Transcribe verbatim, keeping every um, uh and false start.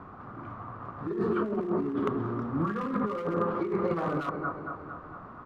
This tool is really good if they have enough.